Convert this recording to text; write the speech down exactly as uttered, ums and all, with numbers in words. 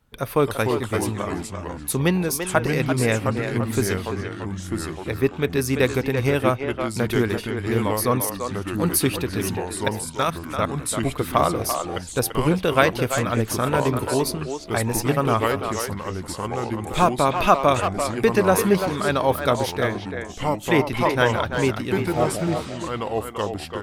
erfolgreich gewesen war. Zumindest hatte er die Mähren nun für sich. Er widmete sie der Göttin Hera, natürlich, wem auch sonst, und züchtete sie. Als Nachtrag zu Bukephalos, das berühmte Reittier von Alexander dem Großen, eines ihrer Nachfahren. Papa, Papa, bitte lass mich ihm eine Aufgabe stellen, flehte die kleine Admete ihre Vater.